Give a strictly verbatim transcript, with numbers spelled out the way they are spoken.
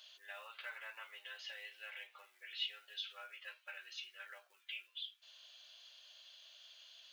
La otra gran amenaza es la reconversión de su hábitat para destinarlo a cultivos.